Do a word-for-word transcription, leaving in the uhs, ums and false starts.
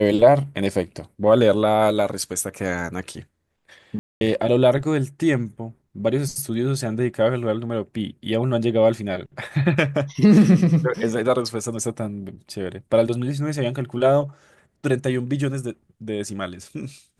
Velar, en efecto. Voy a leer la, la respuesta que dan aquí. Eh, a lo largo del tiempo, varios estudiosos se han dedicado a calcular el número pi y aún no han llegado al final. Esa, esa respuesta no está tan chévere. Para el dos mil diecinueve se habían calculado treinta y un billones de, de decimales.